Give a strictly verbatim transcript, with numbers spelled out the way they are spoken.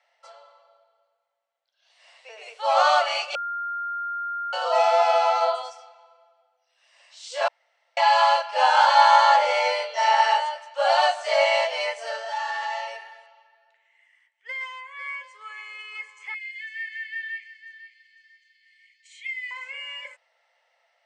Before we get close, show your garden that's busted into life. Let's waste time.